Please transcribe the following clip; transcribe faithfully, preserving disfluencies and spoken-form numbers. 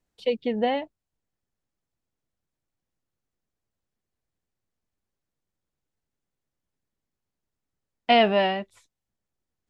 şekilde evet.